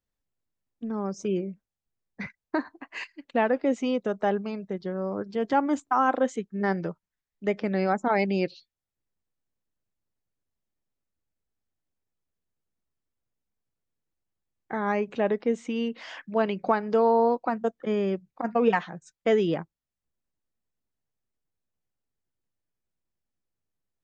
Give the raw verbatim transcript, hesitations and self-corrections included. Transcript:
No, sí, claro que sí, totalmente. Yo, yo ya me estaba resignando de que no ibas a venir. Ay, claro que sí. Bueno, ¿y cuándo, cuándo, eh, cuándo viajas? ¿Qué día?